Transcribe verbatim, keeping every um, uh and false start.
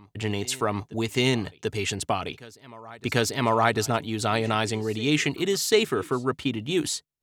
originates from within the patient's body. Because M R I does not use ionizing radiation, it is safer for repeated use.